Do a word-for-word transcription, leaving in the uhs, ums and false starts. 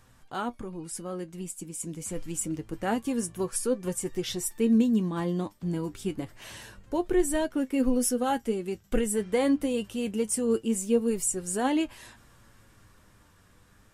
А проголосували двісті вісімдесят вісім депутатів з двохсот двадцяти шести мінімально необхідних. Попри заклики голосувати від президента, який для цього і з'явився в залі,